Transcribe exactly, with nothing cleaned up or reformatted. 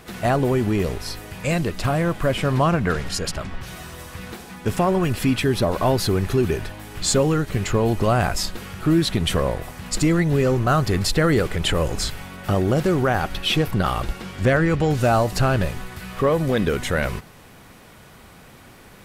alloy wheels, and a tire pressure monitoring system. The following features are also included: solar control glass, cruise control, steering wheel mounted stereo controls, a leather-wrapped shift knob, variable valve timing, chrome window trim,